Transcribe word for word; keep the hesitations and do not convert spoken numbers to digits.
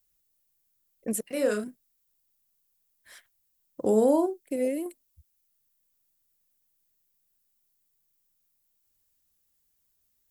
¿En serio? Ok.